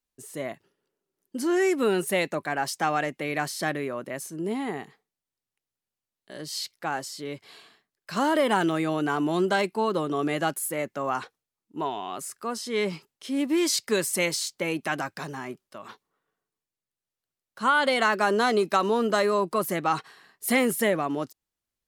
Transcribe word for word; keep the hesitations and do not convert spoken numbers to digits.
せ、ずいぶん生徒から慕われていらっしゃるようですね。しかし、彼らのような問題行動の目立つ生徒は、もう少し厳しく接していただかないと。彼らが何か問題を起こせば、先生はも